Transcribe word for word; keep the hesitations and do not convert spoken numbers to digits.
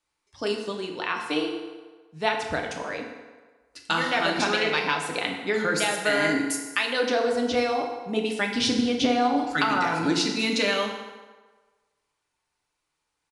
playfully laughing, that's predatory. You're never coming in my house again. You're percent. never. I know Joe is in jail. Maybe Frankie should be in jail. Frankie um, definitely should be in jail.